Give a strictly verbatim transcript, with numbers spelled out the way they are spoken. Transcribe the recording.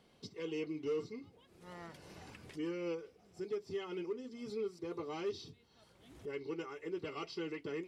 erleben dürfen. Wir sind jetzt hier an den Uniwiesen, das ist der Bereich, ja im Grunde am Ende der Radschnellweg dahin.